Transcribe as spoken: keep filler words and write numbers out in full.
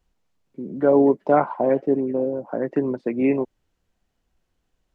الجو بتاع حياة ال- حياة المساجين.